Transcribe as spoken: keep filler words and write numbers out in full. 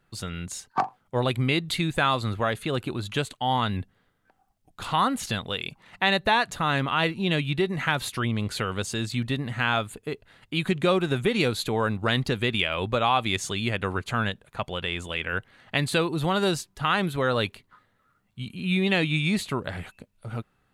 thousands or like mid two thousands where I feel like it was just on constantly. And at that time, I, you know, you didn't have streaming services. You didn't have, it, you could go to the video store and rent a video, but obviously you had to return it a couple of days later. And so it was one of those times where like, you, you know, you used to,